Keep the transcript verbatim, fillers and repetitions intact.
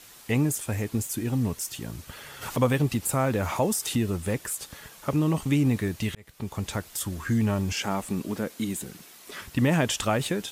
enges Verhältnis zu ihren Nutztieren. Aber während die Zahl der Haustiere wächst, haben nur noch wenige direkten Kontakt zu Hühnern, Schafen oder Eseln. Die Mehrheit streichelt,